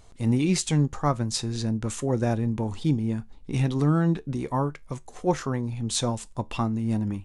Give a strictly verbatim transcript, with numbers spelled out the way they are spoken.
In the eastern provinces, and before that in Bohemia, he had learned the art of quartering himself upon the enemy.